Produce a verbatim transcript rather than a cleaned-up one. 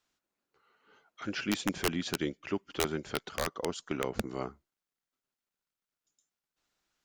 Anschließend verließ er den Klub, da sein Vertrag ausgelaufen war.